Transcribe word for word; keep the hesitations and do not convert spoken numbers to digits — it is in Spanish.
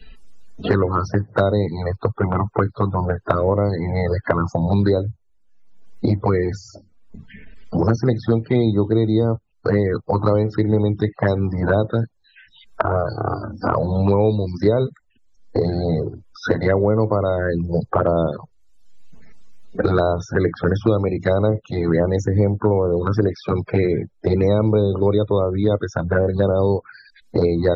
que los hace estar en, en estos primeros puestos donde está ahora en el escalafón mundial. Y pues una selección que yo creería eh, otra vez firmemente candidata a, a un nuevo mundial. Eh, sería bueno para el, para las selecciones sudamericanas que vean ese ejemplo de una selección que tiene hambre de gloria todavía a pesar de haber ganado eh, ya